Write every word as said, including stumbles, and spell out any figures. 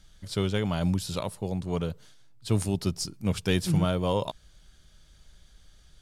het zo zeggen, maar hij moest dus afgerond worden. Zo voelt het nog steeds voor mm-hmm. mij wel.